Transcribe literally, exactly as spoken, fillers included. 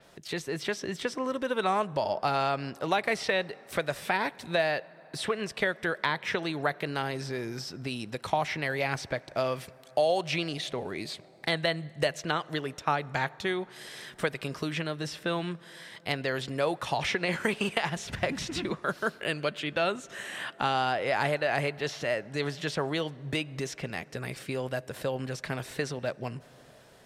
It's just, it's just, it's just a little bit of an oddball. Um, like I said, for the fact that Swinton's character actually recognizes the the cautionary aspect of all genie stories, and then that's not really tied back to for the conclusion of this film, and there's no cautionary aspects to her and what she does. Uh, I had I had just said there was just a real big disconnect, and I feel that the film just kind of fizzled at one